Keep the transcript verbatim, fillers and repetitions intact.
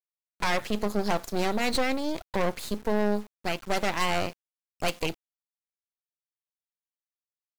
are people who helped me on my journey, or people, like, whether I, like, they